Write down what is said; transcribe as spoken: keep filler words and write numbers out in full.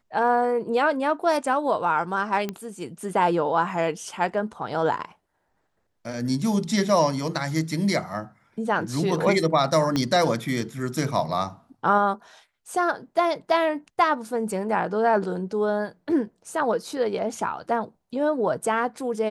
呃，你要你要过来找我玩儿吗？还是你自己自驾游啊？还是还是跟朋友来？呃，你就介绍有哪些景点儿，你想如果去我可以的话，到时候你带我去就是最好了。啊，像但但是大部分景点儿都在伦敦，像我去的也少，但因为我家住这